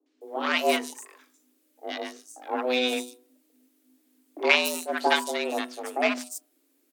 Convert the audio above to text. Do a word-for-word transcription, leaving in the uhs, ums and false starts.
Why is that? Is, are we paying for something that's waste?